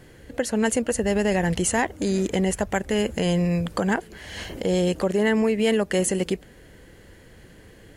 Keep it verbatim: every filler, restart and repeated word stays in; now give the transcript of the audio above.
El personal siempre se debe de garantizar y en esta parte en CONAF eh, coordinan muy bien lo que es el equipo.